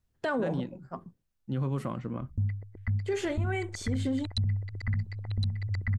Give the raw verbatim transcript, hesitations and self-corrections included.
但我会不爽。你会不爽是吗？就是因为其实是